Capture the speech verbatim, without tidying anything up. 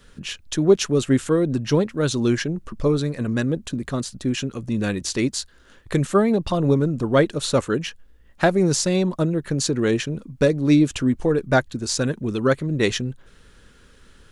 to which was referred the joint resolution proposing an amendment to the Constitution of the United States, conferring upon women the right of suffrage. Having the same under consideration, begged leave to report it back to the Senate with a recommendation